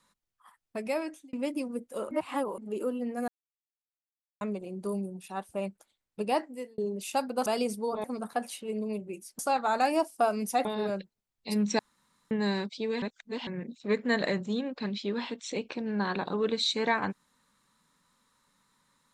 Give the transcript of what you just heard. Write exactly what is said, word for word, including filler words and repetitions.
فجابت لي فيديو بتقول بيقول ان انا اعمل اندومي ومش عارفه ايه. بجد الشاب ده بقالي اسبوع ما دخلتش الاندومي البيت، صعب عليا، فمن ساعتها بجد. انت عارفة في واحد كان في بيتنا القديم، كان في واحد ساكن على أول الشارع